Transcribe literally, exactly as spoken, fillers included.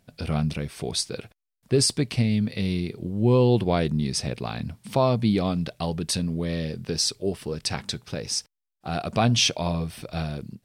Randrei Forster. This became a worldwide news headline, far beyond Alberton where this awful attack took place. Uh, a bunch of uh,